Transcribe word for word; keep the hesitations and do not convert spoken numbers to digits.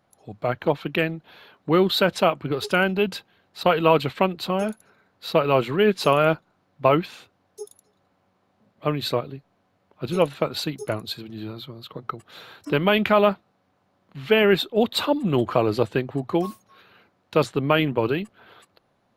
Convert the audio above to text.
or back off again. Wheel setup, we've got standard, slightly larger front tyre, slightly larger rear tyre, both. Only slightly. I do love the fact the seat bounces when you do that as well, that's quite cool. Their main colour, various autumnal colours I think we'll call them. Does the main body.